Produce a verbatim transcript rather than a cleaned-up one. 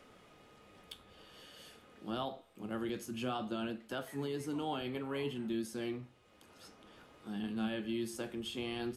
Well, whatever gets the job done, it definitely is annoying and rage-inducing. And I have used Second Chance